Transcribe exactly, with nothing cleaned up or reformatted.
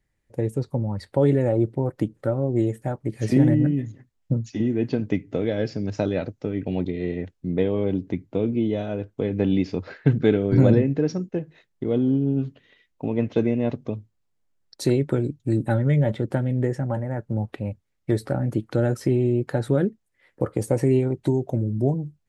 Esto es como spoiler ahí por TikTok y estas aplicaciones, ¿no? Sí, Mm. sí, de hecho en TikTok a veces me sale harto y como que veo el TikTok y ya después deslizo. Pero igual es interesante, igual como que entretiene harto. Sí, pues y a mí me enganchó también de esa manera, como que yo estaba en TikTok así casual, porque esta serie tuvo como un boom